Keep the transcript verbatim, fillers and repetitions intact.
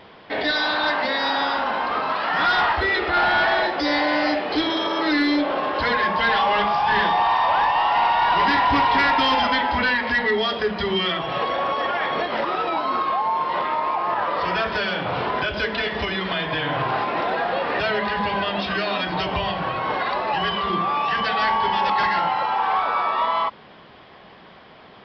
Happy birthday to you. Turn it, turn it, I wanted to see it. We didn't put candles, we didn't put anything, we wanted to... Uh... So that's a, that's a cake for you, my dear. Directly from Montreal, it's the bomb. Give it to, give the knife to Mother Gaga.